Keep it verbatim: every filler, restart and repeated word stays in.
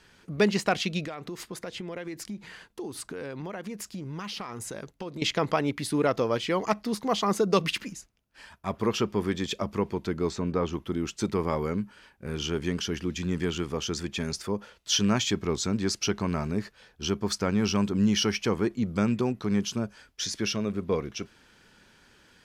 Będzie starcie gigantów w postaci Morawiecki-Tusk. Morawiecki ma szansę podnieść kampanię PiSu, uratować ją, a Tusk ma szansę dobić PiS. A proszę powiedzieć a propos tego sondażu, który już cytowałem, że większość ludzi nie wierzy w wasze zwycięstwo. trzynaście procent jest przekonanych, że powstanie rząd mniejszościowy i będą konieczne przyspieszone wybory. Czy